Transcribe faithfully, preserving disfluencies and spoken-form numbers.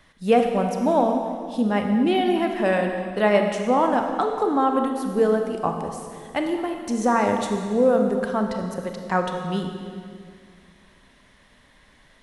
Yet once more he might merely have heard that I had drawn up Uncle Marmaduke's will at the office, and he might desire to worm the contents of it out of me.